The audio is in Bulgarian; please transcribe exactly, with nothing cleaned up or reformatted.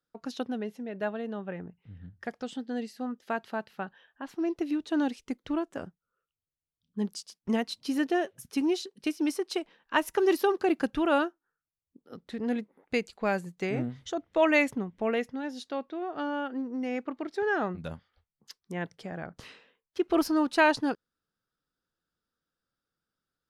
защото на мен се ми е давали едно време. Mm-hmm. Как точно да нарисувам това, това, това. Аз в момента ви уча на архитектурата. Значи, значи ти за да стигнеш, ти си мисля, че аз искам да рисувам карикатура, нали, пети клас дете, mm. защото по-лесно. По-лесно е, защото а, не е пропорционално. Да. Няма такива работа. Ти първо се научаваш на